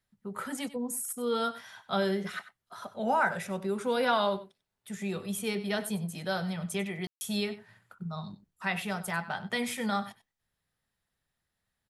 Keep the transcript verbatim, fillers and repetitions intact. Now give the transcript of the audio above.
有科技公司，呃，还偶尔的时候，比如说要就是有一些比较紧急的那种截止日期，可能还是要加班。但是呢，